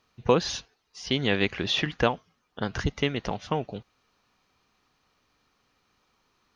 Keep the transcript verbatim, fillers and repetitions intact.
Pos signe avec le sultan un traité mettant fin au conflit.